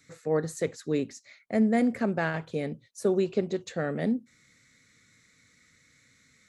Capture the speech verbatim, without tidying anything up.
four to six weeks and then come back in so we can determine